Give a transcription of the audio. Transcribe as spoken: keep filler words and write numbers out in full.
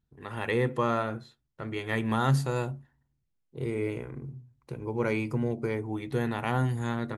unas arepas, también hay masa, eh, tengo por ahí como que juguito de naranja,